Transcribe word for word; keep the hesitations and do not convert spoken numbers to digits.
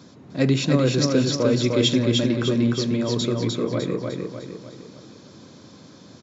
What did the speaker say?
Additional, Additional assistance for education and medical needs may also be provided.